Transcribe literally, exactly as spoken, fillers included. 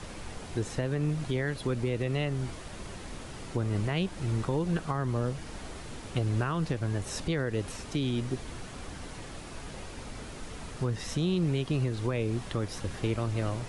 The seven years would be at an end when a knight in golden armor and mounted on a spirited steed was seen making his way towards the fatal hill.